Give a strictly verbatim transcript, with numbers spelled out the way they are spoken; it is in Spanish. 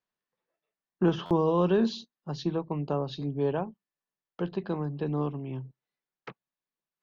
Los jugadores, así lo contaba Silvera, prácticamente no dormían.